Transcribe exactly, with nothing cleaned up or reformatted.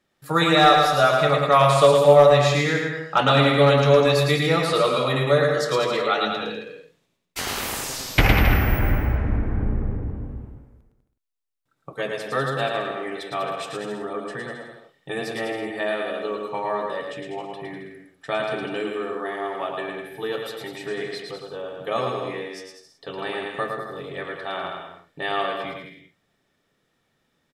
free apps that I've come across so far this year. I know you're going to enjoy this video, so don't go anywhere. Let's go ahead and get right into it. Okay, this first app I reviewed is called Extreme Road Trip. In this game, you have a little car that you want to try to maneuver around while doing flips and tricks, but the goal is to land perfectly every time. Now, if you